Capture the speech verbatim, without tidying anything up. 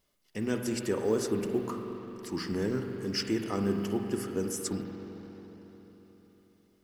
Ändert sich der äußere Druck zu schnell, entsteht eine Druckdifferenz zum